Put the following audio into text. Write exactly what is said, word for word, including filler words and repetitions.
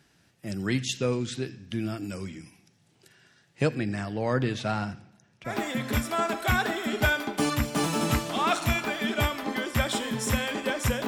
and reach those that do not know you. Help me now, Lord, as I try.